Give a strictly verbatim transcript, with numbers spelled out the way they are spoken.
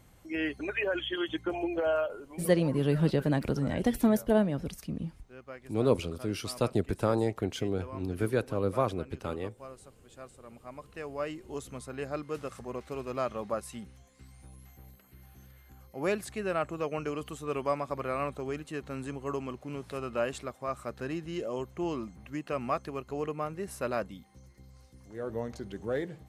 Zdarimy, jeżeli chodzi o wynagrodzenia. I tak samo z sprawami autorskimi. No dobrze, no to już ostatnie pytanie. Kończymy wywiad, ale ważne pytanie. ویلز کې د ناټو د غونډې وروسته صدر اوباما خبريالانو ته ویلي چې د تنظیم غړو ملکونو ته د داعش لخوا خطرې دي او ټول دوی ته ماتې ورکولو باندې سلا دي.